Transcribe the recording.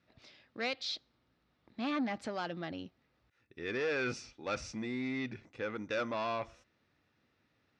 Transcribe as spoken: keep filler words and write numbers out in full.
Rich, man, that's a lot of money. It is. Les Snead, Kevin Demoff.